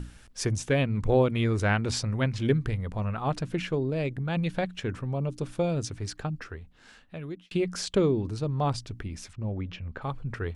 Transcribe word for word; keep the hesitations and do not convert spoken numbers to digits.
Since then, poor Niels Andersen went limping upon an artificial leg manufactured from one of the firs of his country, and which he extolled as a masterpiece of Norwegian carpentry.